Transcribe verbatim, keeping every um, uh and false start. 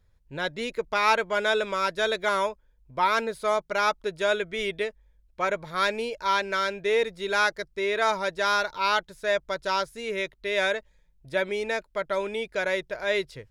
नदीक पार बनल माजलगाँव बान्हसँ प्राप्त जल बीड, परभानी आ नान्देड़ जिलाक तेरह हजार आठ सय पचासी हेक्टेयर जमीनक पटौनी करैत अछि।